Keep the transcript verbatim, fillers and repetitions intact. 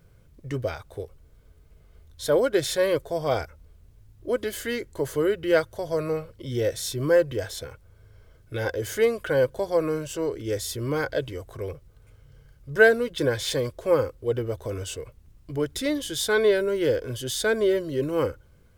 dubaako. Sɛ wode hyɛn kɔ hɔ a, wode firi Koforidua kɔ hɔ no yɛ sima aduasa, na ɛfiri Nkran kɔ hɔ no nso yɛ sima aduokron. Brɛ no gyina hyɛn ko a wode bɛkɔ no so. Boti nsusaneɛ no yɛ nsusaneɛ mmienu a